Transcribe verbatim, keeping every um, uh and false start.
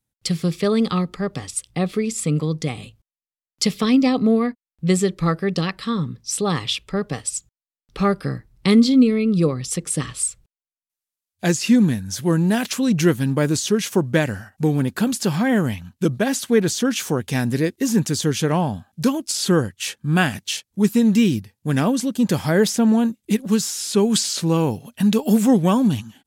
to fulfilling our purpose every single day. To find out more, visit parker.com slash purpose. Parker, engineering your success. As humans, we're naturally driven by the search for better. But when it comes to hiring, the best way to search for a candidate isn't to search at all. Don't search, match with Indeed. When I was looking to hire someone, it was so slow and overwhelming.